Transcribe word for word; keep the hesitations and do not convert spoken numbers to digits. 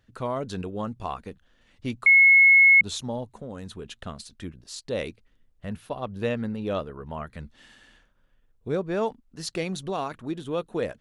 cards into one pocket, he the small coins which constituted the stake and fobbed them in the other, remarking, "Well, Bill, this game's blocked. We'd as well quit."